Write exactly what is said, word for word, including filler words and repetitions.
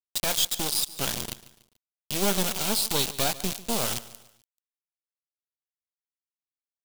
attached to a spring. You are going to oscillate back and forth